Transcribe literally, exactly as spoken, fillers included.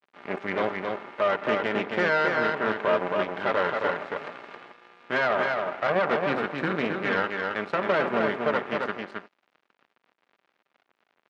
If we don't, we don't uh, take any care, we could probably cut ourselves. Now, I have a piece of tubing here, and sometimes when we cut a piece of, piece of